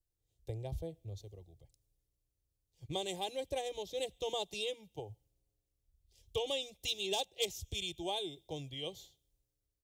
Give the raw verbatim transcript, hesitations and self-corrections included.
Tenga fe, no se preocupe. Manejar nuestras emociones toma tiempo. Toma intimidad espiritual con Dios.